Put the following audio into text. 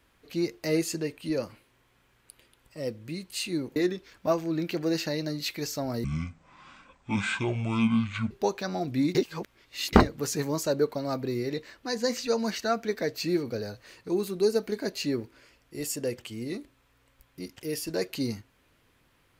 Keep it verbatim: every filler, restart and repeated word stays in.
Que é esse daqui, ó. É Bit ele, mas o link eu vou deixar aí na descrição aí. Eu chamo ele de Pokémon Beat. Vocês vão saber quando eu abrir ele. Mas antes de eu mostrar o aplicativo, galera, eu uso dois aplicativos. Esse daqui e esse daqui.